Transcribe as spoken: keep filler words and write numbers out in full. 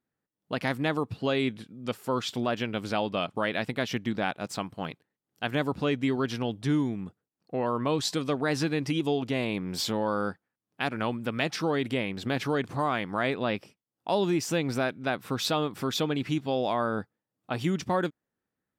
Like, I've never played the first Legend of Zelda, right? I think I should do that at some point. I've never played the original Doom, or most of the Resident Evil games, or, I don't know, the Metroid games, Metroid Prime, right? Like, all of these things that, that for some for so many people are a huge part of